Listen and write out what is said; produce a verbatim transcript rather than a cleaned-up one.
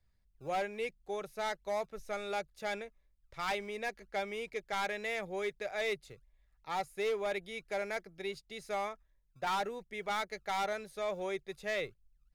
Wernicke Korsakoff संलक्षण थायमिनक कमीक कारणेँ होइत अछि आ से वर्गीकरणक दृष्टिसँ दारू पीबाक कारणसँ होइत छै।